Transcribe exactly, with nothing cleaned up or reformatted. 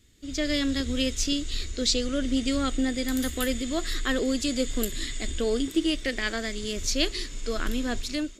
एक जगह আমরা ঘুরেছি তো সেগুলোর ভিডিও আপনাদের আমরা পরে দেব। আর ওই যে দেখুন একটা ওই দিকে একটা দাদা দাঁড়িয়ে আছে, তো আমি ভাবছিলাম